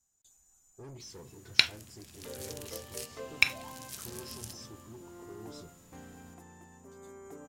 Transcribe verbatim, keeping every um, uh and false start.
Honigsorten unterscheiden sich in ihrer Dichte, Täuschung zu Glucose.